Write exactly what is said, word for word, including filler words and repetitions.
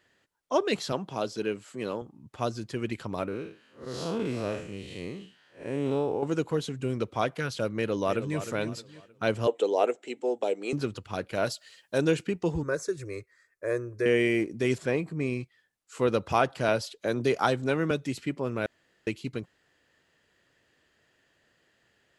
I'll make some positive, you know, positivity come out of it. And, you know, over the course of doing the podcast, I've made a lot of new friends. I've helped a lot of people by means of the podcast. And there's people who message me and they they thank me for the podcast. And they I've never met these people in my life. They keep in